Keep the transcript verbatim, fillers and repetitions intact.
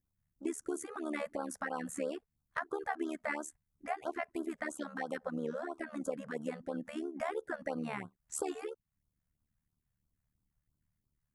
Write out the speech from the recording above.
Diskusi mengenai transparansi, akuntabilitas, dan efektivitas lembaga pemilu akan menjadi bagian penting dari kontennya. Seiring